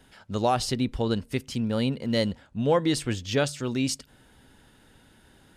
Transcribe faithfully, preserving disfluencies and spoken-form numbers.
The Lost City pulled in fifteen million dollars, and then Morbius was just released